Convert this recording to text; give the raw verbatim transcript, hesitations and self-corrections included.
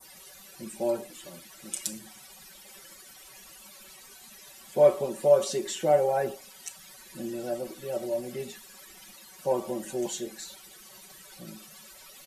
and five, sorry, five point five six straight away, and the other, the other one we did five point four six.